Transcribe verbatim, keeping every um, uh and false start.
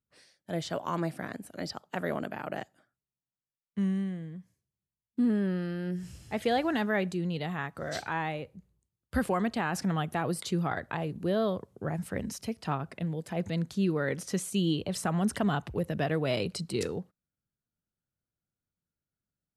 that I show all my friends and I tell everyone about it. Mm. Hmm. I feel like whenever I do need a hack or I perform a task and I'm like, that was too hard, I will reference TikTok and will type in keywords to see if someone's come up with a better way to do